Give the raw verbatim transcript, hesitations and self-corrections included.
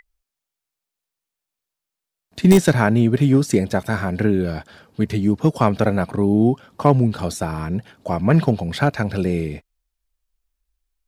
ที่นี่สถานีวิทยุเสียงจากทหารเรือวิทยุเพื่อความตระหนักรู้ข้อมูลข่าวสารความมั่นคงของชาติทางทะเล